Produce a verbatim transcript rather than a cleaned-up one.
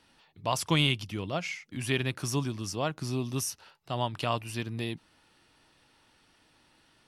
Baskonya'ya gidiyorlar. Üzerine Kızıl Yıldız var. Kızıl Yıldız tamam kağıt üzerinde